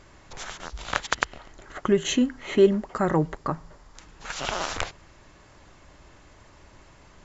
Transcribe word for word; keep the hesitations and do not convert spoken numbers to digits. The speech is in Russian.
включи фильм коробка